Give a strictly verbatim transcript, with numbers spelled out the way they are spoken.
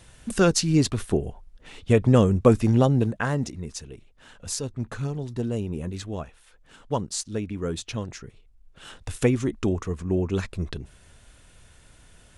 Thirty years before, he had known, both in London and in Italy, a certain Colonel Delaney and his wife, once Lady Rose Chantry, the favourite daughter of Lord Lackington.